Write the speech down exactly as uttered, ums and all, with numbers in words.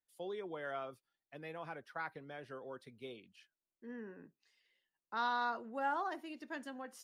fully aware of and they know how to track and measure or to gauge? Mm. Uh, well, I think it depends on what